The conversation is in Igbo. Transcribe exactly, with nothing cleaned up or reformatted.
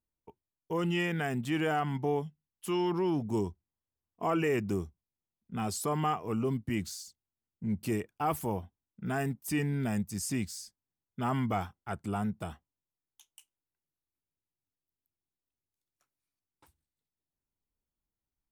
onye Naịjirịa mbụ tụrụ ugo ọlaedo na Summer Olympics nke afọ nineteen ninety-six na mba Atlanta.